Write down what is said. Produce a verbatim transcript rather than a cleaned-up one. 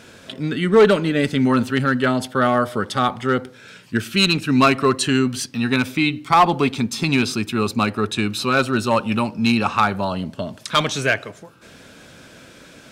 You really don't need anything more than three hundred gallons per hour for a top drip. You're feeding through microtubes, and you're going to feed probably continuously through those microtubes. So as a result, you don't need a high volume pump. How much does that go for?